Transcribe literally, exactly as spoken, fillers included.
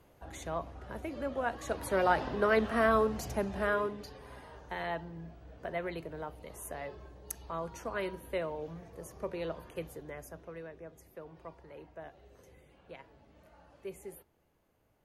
Workshop. I think the workshops are like nine pounds, ten pounds, um, but they're really going to love this, so I'll try and film. There's probably a lot of kids in there, so I probably won't be able to film properly, but yeah, this is